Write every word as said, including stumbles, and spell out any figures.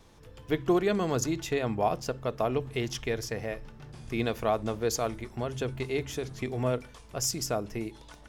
Victoria में मजीद छः अमवात, सबका ताल्लुक एज केयर से है। तीन अफराद नब्बे साल की उम्र जबकि एक शख्स की उम्र अस्सी साल थी।